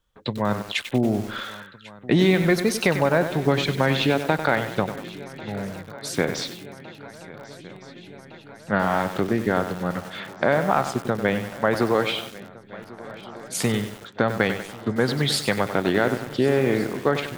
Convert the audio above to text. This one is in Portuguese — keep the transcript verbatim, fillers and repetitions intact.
Tomar, tipo. E mesmo esquema, né? Tu gosta mais de atacar, então, no C S. Ah, tô ligado, mano. É massa também, mas eu gosto. Sim, também. Do mesmo esquema, tá ligado? Porque eu gosto